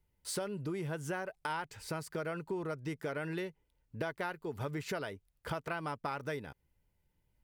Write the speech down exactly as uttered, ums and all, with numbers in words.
सन् दुई हजार आठ संस्करणको रद्दिकरणले डकारको भविष्यलाई खतरामा पार्दैन।